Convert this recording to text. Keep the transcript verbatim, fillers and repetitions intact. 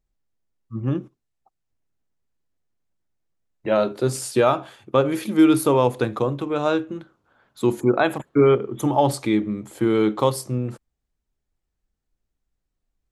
Mhm. Ja, das ja. Weil wie viel würdest du aber auf dein Konto behalten? So für einfach für zum Ausgeben, für Kosten.